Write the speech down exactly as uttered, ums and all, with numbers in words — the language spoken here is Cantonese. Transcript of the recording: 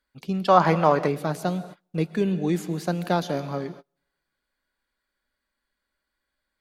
天災喺內地發生，你捐會副身家上去